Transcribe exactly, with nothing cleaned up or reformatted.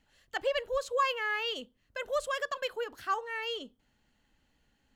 แต่พี่เป็นผู้ช่วยไงเป็นผู้ช่วยก็ต้องไปคุยกับเขาไง